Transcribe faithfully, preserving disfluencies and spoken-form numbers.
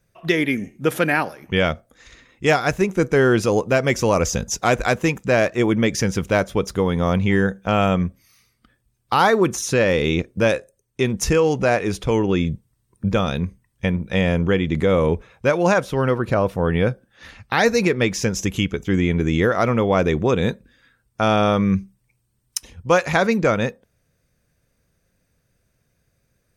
updating the finale. Yeah. Yeah, I think that there's a, that makes a lot of sense. I, I think that it would make sense if that's what's going on here. Um, I would say that until that is totally done and, and ready to go, that we'll have Soarin' Over California. I think it makes sense to keep it through the end of the year. I don't know why they wouldn't. Um, but having done it,